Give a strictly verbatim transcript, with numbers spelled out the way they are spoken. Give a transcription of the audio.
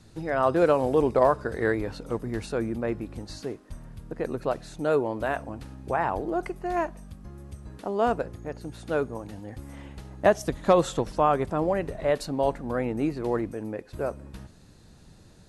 Here, and I'll do it on a little darker area over here so you maybe can see. Look, it looks like snow on that one. Wow, look at that. I love it. Got some snow going in there. That's the coastal fog. If I wanted to add some ultramarine, and these have already been mixed up,